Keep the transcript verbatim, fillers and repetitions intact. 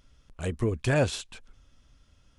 I protest.